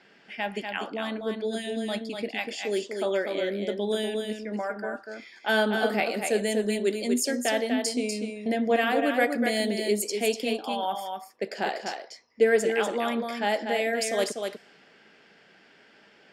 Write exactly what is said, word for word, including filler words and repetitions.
have the have outline the of the balloon, balloon like you like could you actually, actually color, color in the balloon, balloon with your marker. With your marker. Um, um, okay, okay, and so then so we would we insert, insert that into, into, and then what, and I, would I would recommend, recommend is taking, taking off the cut. The cut. There is there an, is outline, an outline cut, cut there, there, so like, so like